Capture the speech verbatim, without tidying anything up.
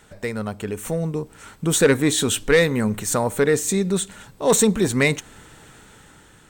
tendo naquele fundo, dos serviços premium que são oferecidos ou simplesmente